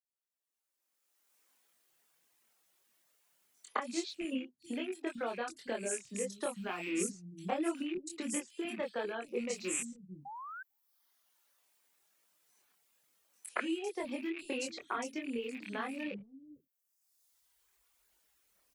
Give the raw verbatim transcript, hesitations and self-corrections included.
Additionally, link the product colors list of values L O V to display the color images. Create a hidden page item named manual